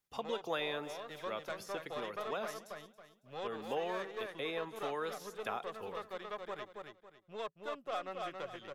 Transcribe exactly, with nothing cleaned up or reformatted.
Public lands throughout the Pacific Northwest. Learn more at a m forests dot org. ମୁଁ ଅତ୍ୟନ୍ତ ଆନନ୍ଦିତ ହେଲି